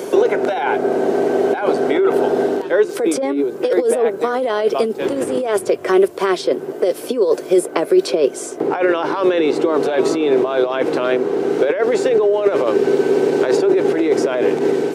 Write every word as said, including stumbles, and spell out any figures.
Look at that. That was beautiful. There's For Tim, it was a wide-eyed, enthusiastic kind of passion that fueled his every chase. I don't know how many storms I've seen in my lifetime, but every single one of them, I still get pretty excited.